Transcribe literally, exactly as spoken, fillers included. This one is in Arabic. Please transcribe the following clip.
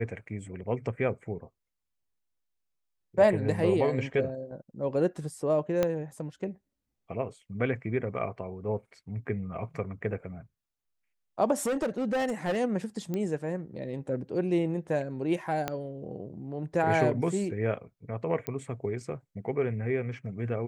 بتركيز، والغلطة فيها بفورة. لكن فعلا دي حقيقة. البرمجة يعني مش انت كده. لو غلطت في السواقة وكده هيحصل مشكلة. خلاص مبالغ كبيرة بقى، تعويضات ممكن أكتر من كده كمان. اه بس اللي انت بتقول ده يعني حاليا ما شفتش ميزة، فاهم؟ يعني انت بتقول لي ان انت مريحة او هي شغل، ممتعة بص في. هي يعتبر فلوسها كويسة مقابل إن هي مش مجهدة